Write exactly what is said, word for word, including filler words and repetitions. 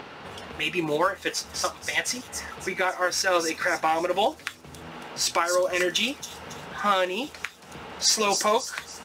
maybe more if it's something fancy. We got ourselves a Crabominable, Spiral Energy, Honey, Slowpoke,